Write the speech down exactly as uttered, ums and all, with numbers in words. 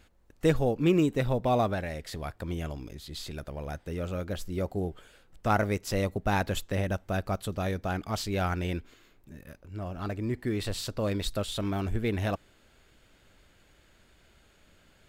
teho, mini-tehopalavereiksi vaikka mieluummin siis sillä tavalla, että jos oikeasti joku tarvitsee joku päätös tehdä tai katsotaan jotain asiaa, niin no ainakin nykyisessä toimistossamme on hyvin helppo